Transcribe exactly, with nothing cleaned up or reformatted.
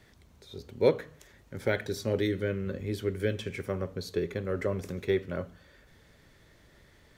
This is the book. In fact, it's not even, he's with Vintage if I'm not mistaken, or Jonathan Cape now.